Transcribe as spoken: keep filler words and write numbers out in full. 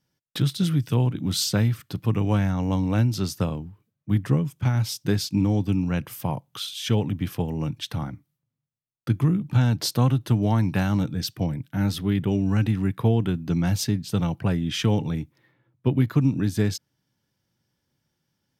Just as we thought it was safe to put away our long lenses, though, we drove past this northern red fox shortly before lunchtime. The group had started to wind down at this point, as we'd already recorded the message that I'll play you shortly, but we couldn't resist.